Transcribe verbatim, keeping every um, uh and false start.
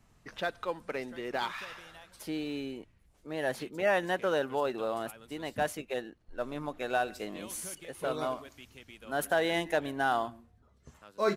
El chat comprenderá. Sí, mira, sí, mira el neto del Void, weón. Tiene casi que el, lo mismo que el Alchemist. Eso no, no está bien encaminado. Oye,